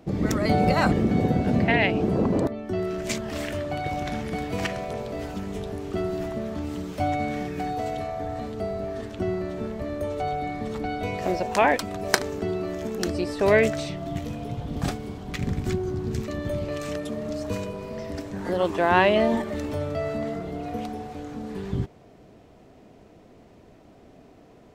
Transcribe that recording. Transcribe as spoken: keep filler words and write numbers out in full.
We're ready to go. Okay. Comes apart. Easy storage. A little dry-in.